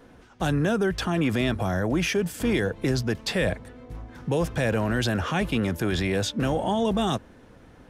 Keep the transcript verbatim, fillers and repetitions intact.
Another tiny vampire we should fear is the tick. Both pet owners and hiking enthusiasts know all about